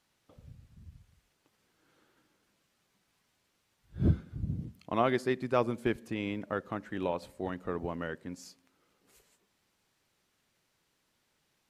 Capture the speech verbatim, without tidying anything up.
On August eighth, two thousand fifteen, our country lost four incredible Americans.